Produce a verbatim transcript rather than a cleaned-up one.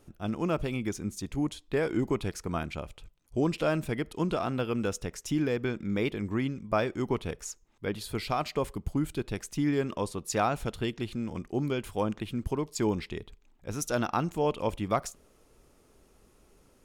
ein unabhängiges Institut der Ökotex-Gemeinschaft. Hohenstein vergibt unter anderem das Textillabel Made in Green bei Ökotex, welches für schadstoffgeprüfte Textilien aus sozial verträglichen und umweltfreundlichen Produktionen steht. Es ist eine Antwort auf die wachsende